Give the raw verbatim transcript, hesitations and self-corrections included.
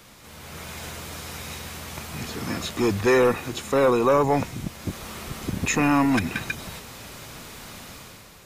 So that's good there. It's fairly level. Trim and